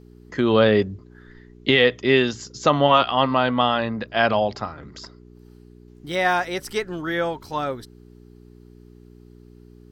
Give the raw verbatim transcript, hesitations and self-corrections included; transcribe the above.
Kool-Aid. It is somewhat on my mind at all times. Yeah, it's getting real close.